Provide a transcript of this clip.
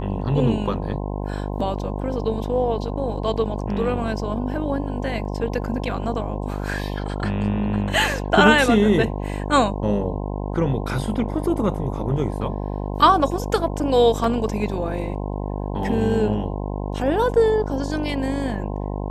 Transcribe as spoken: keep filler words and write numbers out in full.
음, 한 번도 못 봤네. 어, 맞아. 그래서 너무 좋아가지고 나도 막 음, 노래방에서 한번 해보고 했는데 절대 그 느낌 안 나더라고. 음. 그럼 따라해봤는데. 혹시, 어. 어, 그럼 뭐 가수들 콘서트 같은 거 가본 적 있어? 아, 나 콘서트 같은 거 가는 거 되게 좋아해. 그 어, 발라드 가수 중에는